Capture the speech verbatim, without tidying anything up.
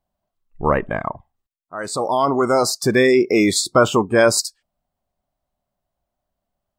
right now. All right, so on with us today, a special guest.